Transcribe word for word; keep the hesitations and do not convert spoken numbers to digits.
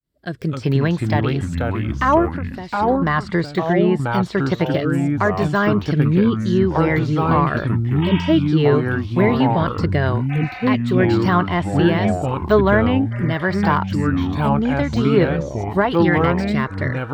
of continuing, of continuing studies. studies. Our professional Our master's degrees and certificates degrees are designed to meet you where you are and take you where you, where you want to go. At Georgetown S C S, the learning never stops, and neither do you. Write your next chapter.